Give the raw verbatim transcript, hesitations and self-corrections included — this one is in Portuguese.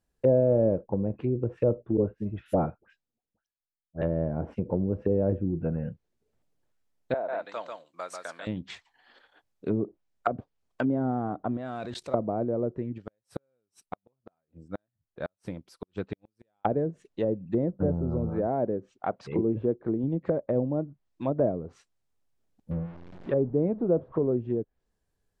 É, como é que você atua assim de fato? É, assim como você ajuda, né? Cara, então, basicamente, eu, a, a minha, a minha área de trabalho, ela tem diversas abordagens, né? É assim, a psicologia tem onze áreas, e aí dentro dessas onze Ah, áreas, a eita. psicologia clínica é uma, uma delas. Hum, E aí dentro da psicologia